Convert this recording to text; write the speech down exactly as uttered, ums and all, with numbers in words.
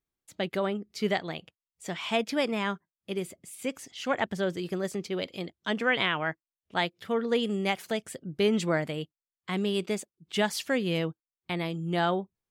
by going to that link. So head to it now. It is six short episodes that you can listen to it in under an hour, like totally Netflix binge-worthy. I made this just for you, and I know